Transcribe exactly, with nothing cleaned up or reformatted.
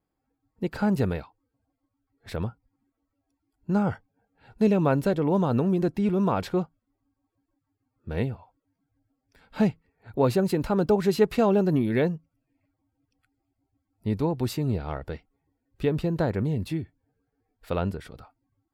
你看见没有？什么？那儿，那辆满载着罗马农民的第一轮马车。没有。嘿，我相信她们都是些漂亮的女人。你多不幸呀，二贝，偏偏戴着面具。弗兰兹说道。